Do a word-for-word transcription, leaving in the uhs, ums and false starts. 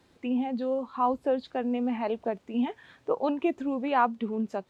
हैं जो house search करने में हेल्प करती हैं, तो उनके थ्रू भी आप ढूंढ सकते हैं।